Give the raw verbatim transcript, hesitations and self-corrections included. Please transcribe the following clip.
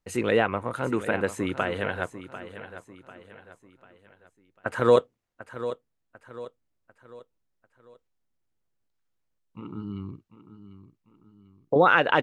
สิ่งหลายอย่างมันค่อนข้างดูแฟนตาซีไปใช่ไหมครับอรรถรสอรรถรสอรรถรสอรรถรสอรรถรสอืมอืมอืมอืมอืมเพราะว่าอาจอาจ